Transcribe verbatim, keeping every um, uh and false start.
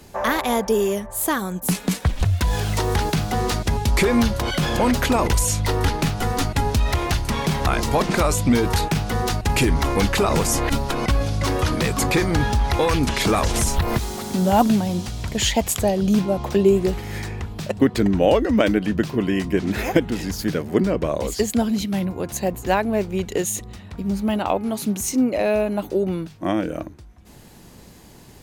A R D Sounds. Kim und Klaus. Ein Podcast mit Kim und Klaus. Mit Kim und Klaus. Guten Morgen, mein geschätzter, lieber Kollege. Guten Morgen, meine liebe Kollegin. Du siehst wieder wunderbar aus. Es ist noch nicht meine Uhrzeit. Sagen wir, wie es ist. Ich muss meine Augen noch so ein bisschen äh, nach oben. Ah ja.